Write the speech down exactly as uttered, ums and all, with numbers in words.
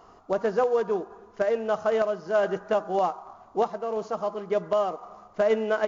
وتزودوا فإن خير الزاد التقوى واحذروا سخط الجبار فإن